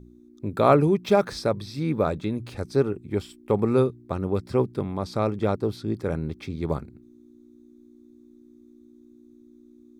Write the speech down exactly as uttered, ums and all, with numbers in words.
گالہو چھِ اکھ سبزی واجیٚنۍ کھیژر یۄس توٚمُلہٕ، پنہٕ ؤتھرو تہٕ مسالہٕ جاتو سۭتۍ رننہٕ چھِ یِوان۔